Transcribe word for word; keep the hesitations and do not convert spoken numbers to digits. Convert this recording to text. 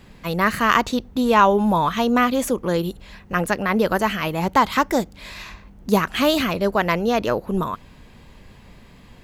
ไอ้นะคะอาทิตย์เดียวหมอให้มากที่สุดเลยหลังจากนั้นเดี๋ยวก็จะหายแล้วแต่ถ้าเกิดอยากให้หายเร็วกว่านั้นเนี่ยเดี๋ยวคุณหมอ